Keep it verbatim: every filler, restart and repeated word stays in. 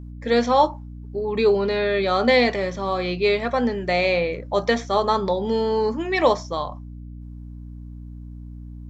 그래서 우리 오늘 연애에 대해서 얘기를 해봤는데 어땠어? 난 너무 흥미로웠어.